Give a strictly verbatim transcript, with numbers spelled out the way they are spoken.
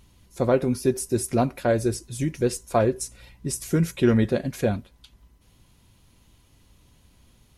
Verwaltungssitz des Landkreises Südwestpfalz, ist fünf Kilometer entfernt.